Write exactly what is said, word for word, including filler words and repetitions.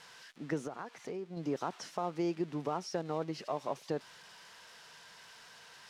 gesagt, eben die Radfahrwege. Du warst ja neulich auch auf der